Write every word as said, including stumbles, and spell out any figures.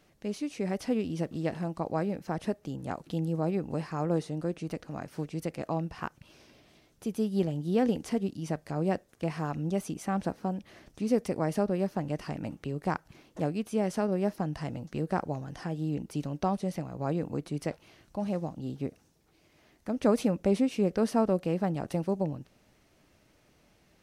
秘書處喺七月二十二日向各委員發出電郵，建議委員會考慮選舉主席同埋副主席嘅安排。截至二零二一年七月二十九日嘅下午一時三十分，主席席位收到一份嘅提名表格。由於只係收到一份提名表格，黃宏泰議員自動當選成為委員會主席，恭喜黃議員。咁早前秘書處亦都收到幾份由政府部門